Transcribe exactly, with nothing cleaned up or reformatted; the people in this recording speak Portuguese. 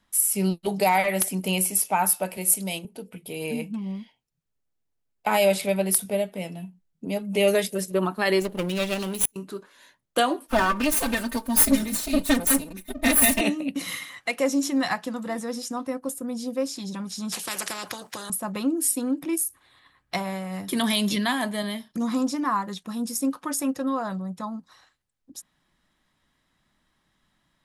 se lugar assim tem esse espaço para crescimento, porque Uhum. ah, eu acho que vai valer super a pena. Meu Deus, acho que você deu uma clareza pra mim, eu já não me sinto tão pobre sabendo que eu consigo investir, tipo assim. Sim. É que a gente, aqui no Brasil, a gente não tem o costume de investir. Geralmente a gente faz aquela poupança bem simples, é, Que não rende e nada, né? não rende nada. Tipo, rende cinco por cento no ano. Então,